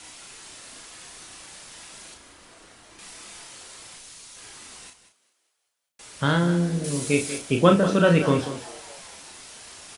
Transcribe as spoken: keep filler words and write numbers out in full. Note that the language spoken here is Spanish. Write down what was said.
Ah, ok. ¿Y cuántas horas de consumo?